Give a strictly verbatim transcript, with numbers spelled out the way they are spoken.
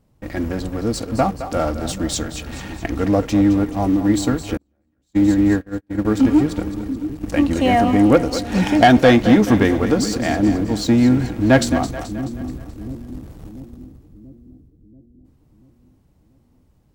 and visit with us about uh, this research. And good luck to you on the research. Senior year at the University mm-hmm. of Houston. Thank, thank you again you. for being with us. Thank you. And thank you for being with us, and we will see you next month.